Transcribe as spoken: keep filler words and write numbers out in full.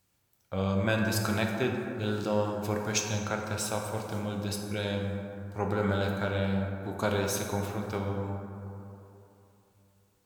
Man Disconnected, el vorbește în cartea sa foarte mult despre problemele care, cu care se confruntă